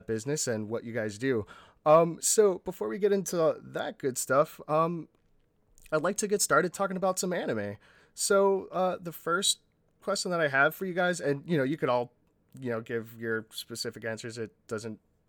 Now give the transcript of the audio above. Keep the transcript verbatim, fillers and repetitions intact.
business and what you guys do. Um, so before we get into that good stuff, um, I'd like to get started talking about some anime. So uh, the first question that I have for you guys, and you know, you could all, you know, give your specific answers. It doesn't